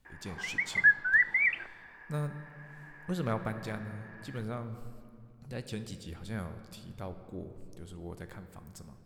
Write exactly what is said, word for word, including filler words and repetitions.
一件事情。那为什么要搬家呢？基本上在前几集好像有提到过，就是我在看房子嘛。